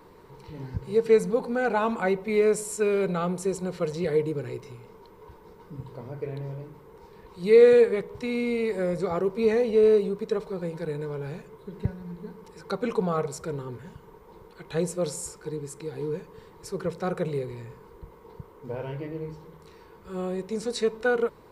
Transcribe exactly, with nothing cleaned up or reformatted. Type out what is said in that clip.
ये फेसबुक में राम आईपीएस नाम से इसने फर्जी आईडी बनाई थी। कहाँ के रहने वाले हैं? ये व्यक्ति जो आरोपी है ये यूपी तरफ का कहीं का रहने वाला है। क्या नाम है? कपिल कुमार इसका नाम है। अट्ठाईस वर्ष करीब इसकी आयु है। इसको गिरफ्तार कर लिया गया है। धाराएं क्या क्या? ये तीन सौ छिहत्तर